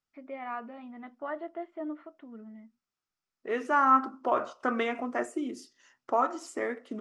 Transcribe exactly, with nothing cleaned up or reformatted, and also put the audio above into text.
considerado ainda, né? Pode até ser no futuro, né? Exato, pode, também acontece isso. Pode ser que